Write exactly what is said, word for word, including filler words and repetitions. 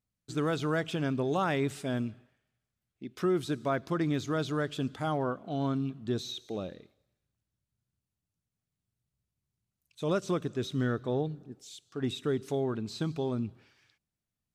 the resurrection and the life, and he proves it by putting his resurrection power on display. So let's look at this miracle. It's pretty straightforward and simple, and